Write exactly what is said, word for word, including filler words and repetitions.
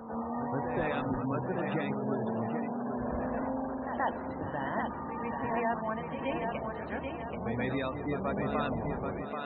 Let's say I'm one of the gangsters. That's too bad. We have wanted to date again. Maybe I'll see if I can find